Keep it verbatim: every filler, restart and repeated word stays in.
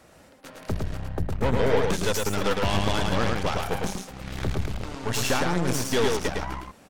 We're more than just another online learning platform. We're shattering the skills gap